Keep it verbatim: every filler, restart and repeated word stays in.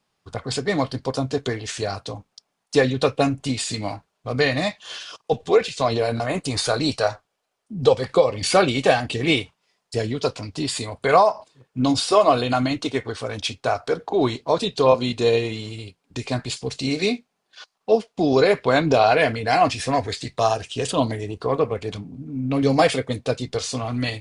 Questo qui è molto importante per il fiato, ti aiuta tantissimo, va bene? Oppure ci sono gli allenamenti in salita, dove corri in salita e anche lì ti aiuta tantissimo, però non sono allenamenti che puoi fare in città, per cui o ti trovi dei, dei campi sportivi, oppure puoi andare a Milano, ci sono questi parchi, adesso non me li ricordo perché non non li ho mai frequentati